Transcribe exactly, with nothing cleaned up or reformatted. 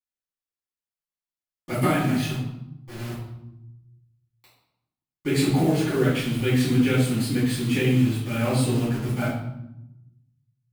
by finding some, you know, make some course corrections, make some adjustments, make some changes, but I also look at the back.